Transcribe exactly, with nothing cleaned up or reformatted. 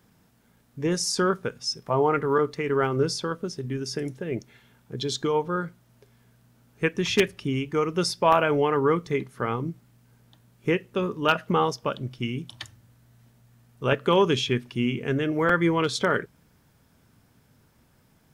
This surface, if I wanted to rotate around this surface, I'd do the same thing. I just go over, hit the shift key, go to the spot I want to rotate from, hit the left mouse button key, let go of the shift key, and then wherever you want to start.